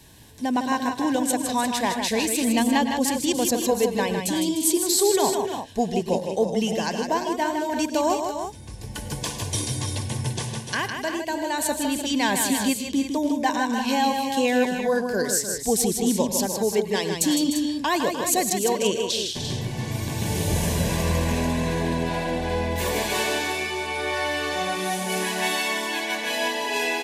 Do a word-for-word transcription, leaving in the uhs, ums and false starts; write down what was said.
na makakatulong sa contract tracing ng nagpositibo sa COVID nineteen, sinusulong. Publiko, obligado bang i-download ito? At balita mula sa Pilipinas, higit pitong daang healthcare workers positibo sa COVID nineteen ayon sa D O H.